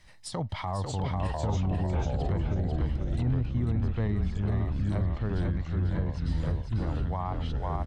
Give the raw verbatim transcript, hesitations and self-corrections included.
So powerful, so powerful, so moving, especially, especially in the healing space, um, as a person who has, you know, watched, watched.